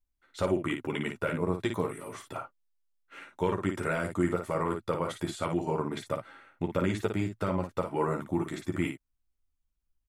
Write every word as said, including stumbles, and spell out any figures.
Savupiippu nimittäin odotti korjausta. Korpit rääkyivät varoittavasti savuhormista, mutta niistä piittaamatta Warren kurkisti piippu.